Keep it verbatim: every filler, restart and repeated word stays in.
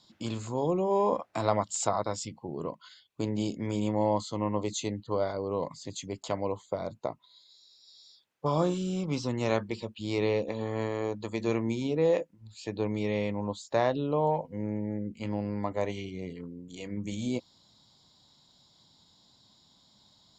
Il volo è la mazzata sicuro, quindi minimo sono novecento euro se ci becchiamo l'offerta. Poi bisognerebbe capire eh, dove dormire, se dormire in un ostello, mm, in un magari B and B.